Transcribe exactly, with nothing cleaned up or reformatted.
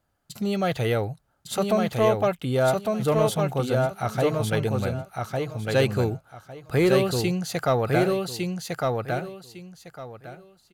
स्नि मायथाइयाव स्वतंत्र पार्टीआ जनसंघजों आखाय हमलायदोंमोन, जायखौ भैरों सिंह शेखावतआ